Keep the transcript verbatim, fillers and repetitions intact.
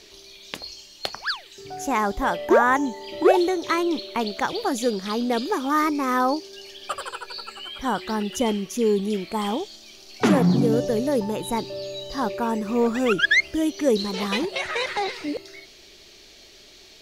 Chào thỏ con, lên lưng anh, anh cõng vào rừng hái nấm và hoa nào. Thỏ con chần chừ nhìn cáo, chợt nhớ tới lời mẹ dặn. Thỏ con hô hởi, tươi cười mà nói: